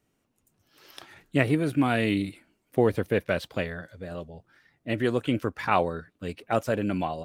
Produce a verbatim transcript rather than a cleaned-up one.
Yeah, he was my fourth or fifth best player available. And if you're looking for power, like outside of Namala